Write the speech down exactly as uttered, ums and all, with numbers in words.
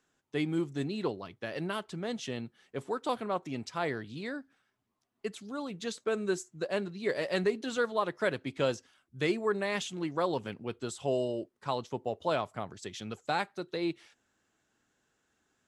they move the needle like that. And not to mention, if we're talking about the entire year, it's really just been this the end of the year. And they deserve a lot of credit because they were nationally relevant with this whole college football playoff conversation. The fact that they